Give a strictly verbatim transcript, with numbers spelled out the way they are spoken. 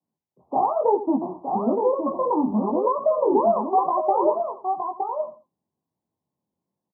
そうです。そうです。なるほど。なるほど。おばさん。おばさん。